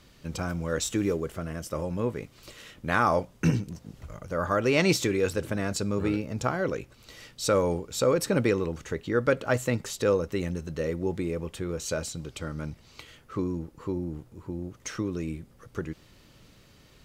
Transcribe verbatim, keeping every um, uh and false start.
in time where a studio would finance the whole movie. Now, there are hardly any studios that finance a movie right. entirely. So, so it's going to be a little trickier, but I think still at the end of the day, we'll be able to assess and determine who, who, who truly produced.